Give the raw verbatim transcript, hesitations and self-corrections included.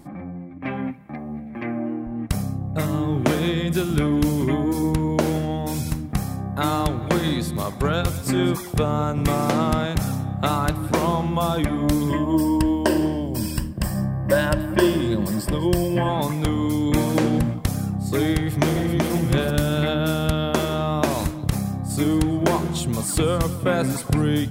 I wait alone, I waste my breath to find mine, hide from my own bad feelings no one knew. Save me from hell, to watch my surface break.